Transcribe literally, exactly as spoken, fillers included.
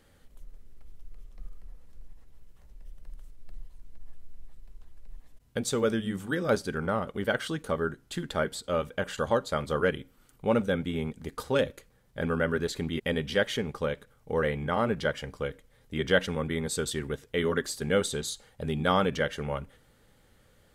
And so whether you've realized it or not, we've actually covered two types of extra heart sounds already. One of them being the click, and remember this can be an ejection click or a non-ejection click, the ejection one being associated with aortic stenosis and the non-ejection one